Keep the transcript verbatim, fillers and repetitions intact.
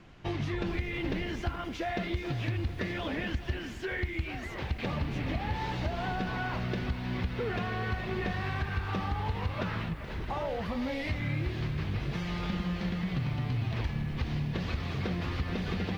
You in his armchair, you can feel his disease. Come together right now over me.